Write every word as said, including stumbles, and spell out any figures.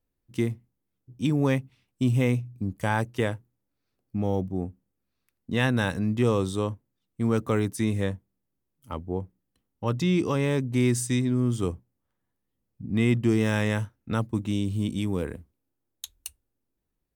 gị inwe ihe nke aka ma ọ bụ ya na ndị ọzọ inwekọrịta ihe. Abụọ, ọ dịghị onye ga-esi n'ụzọ na-edoghị anya napụ gị ihe ị nwere.